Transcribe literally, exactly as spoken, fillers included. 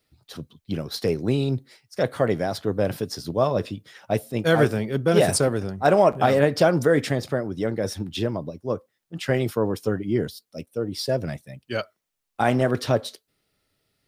to, you know, stay lean. It's got cardiovascular benefits as well. I think, I think everything, I, it benefits yeah, everything. I don't want, yeah. I, and I, I'm very transparent with young guys in the gym. I'm like, look, I've been training for over thirty years, like thirty-seven, I think. Yeah. I never touched